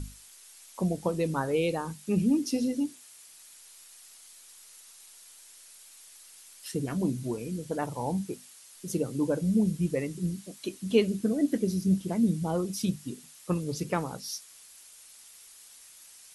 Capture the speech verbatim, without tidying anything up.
como con- de madera. Ujú, sí, sí, sí. Sería muy bueno, se la rompe. Sería un lugar muy diferente. Que, que definitivamente que se sintiera animado el sitio, con música más.